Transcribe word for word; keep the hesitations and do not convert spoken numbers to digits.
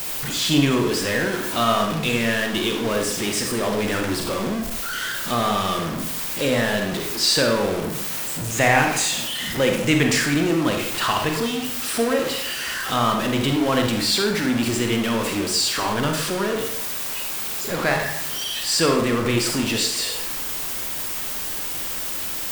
he knew it was there, um, and it was basically all the way down to his bone. Um, and so that, like, they've been treating him, like, topically for it, um, and they didn't want to do surgery because they didn't know if he was strong enough for it. Okay. So they were basically just